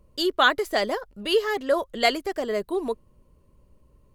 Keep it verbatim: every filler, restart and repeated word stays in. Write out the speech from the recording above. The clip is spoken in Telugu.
ఈ పాఠశాల బీహార్లో లలిత కళలకు ము